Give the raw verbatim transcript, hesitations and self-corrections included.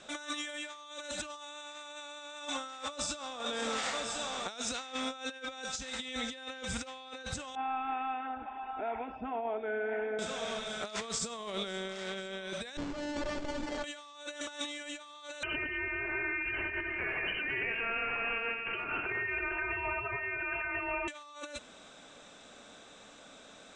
از اول بچگیم گرفتار تو ابا صالح ابا صالح دل یار منی و یار